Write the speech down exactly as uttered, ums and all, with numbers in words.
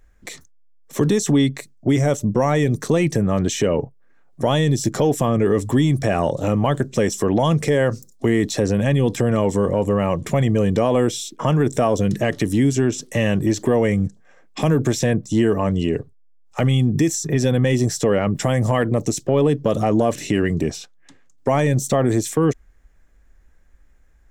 For this week, we have Brian Clayton on the show. Brian is the co-founder of GreenPal, a marketplace for lawn care, which has an annual turnover of around twenty million dollars, one hundred thousand active users, and is growing one hundred percent year on year. I mean, this is an amazing story. I'm trying hard not to spoil it, but I loved hearing this. Brian started his first